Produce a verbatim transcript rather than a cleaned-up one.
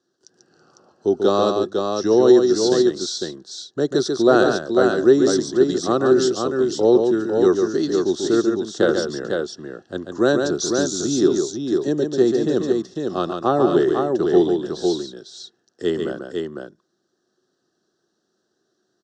O God, God, joy of the saints, of the saints, make us glad by raising to the honors of the altar your faithful servant Casimir, and grant us the zeal to imitate him on our way to holiness. Amen. Amen.